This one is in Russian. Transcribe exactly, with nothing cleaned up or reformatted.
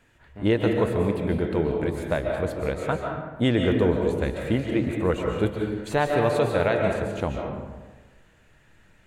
И этот кофе мы тебе готовы представить в эспрессо или готовы представить в фильтре и в прочем. То есть вся философия разницы в чем?